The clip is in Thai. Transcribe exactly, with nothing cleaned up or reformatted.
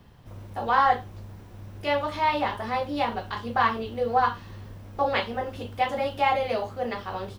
แต่ว่าแก้มก็แค่อยากจะให้พี่แยมแบบอธิบายให้นิดนึงว่าตรงไหนที่มันผิดแก้มจะได้แก้ได้เร็วขึ้นนะคะบางที